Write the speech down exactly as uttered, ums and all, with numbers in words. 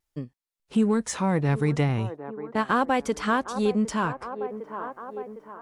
He works hard every day. Er arbeitet hart jeden Tag.